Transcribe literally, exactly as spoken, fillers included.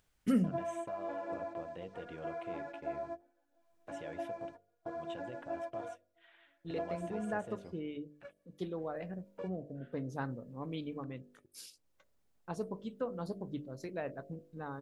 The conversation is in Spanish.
Esa, por, por de deterioro que, que se ha visto por, por muchas décadas, parce. Y Le lo más tengo un triste es dato eso. que, que lo voy a dejar como, como pensando, ¿no? Mínimamente. Hace poquito, no hace poquito, hace la, la, la